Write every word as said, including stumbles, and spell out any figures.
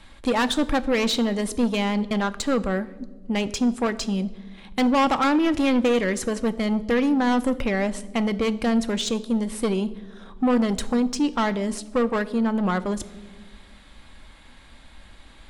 The actual preparation of this began in October nineteen fourteen, and while the army of the invaders was within thirty miles of Paris and the big guns were shaking the city, more than twenty artists were working on the marvelous.